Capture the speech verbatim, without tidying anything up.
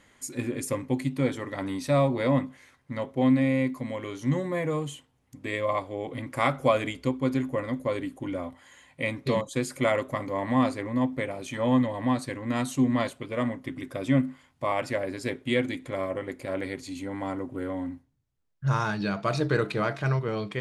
es- está un poquito desorganizado, weón. No pone como los números debajo, en cada cuadrito pues del cuaderno cuadriculado. Sí. Entonces, claro, cuando vamos a hacer una operación o vamos a hacer una suma después de la multiplicación, parce, a veces se pierde y claro, le queda el ejercicio malo, weón. Ah, ya, parce, pero qué bacano, weón,